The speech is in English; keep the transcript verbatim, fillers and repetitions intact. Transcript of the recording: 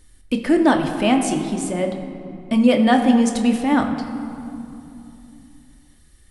"It could not be fancy," he said, "and yet nothing is to be found."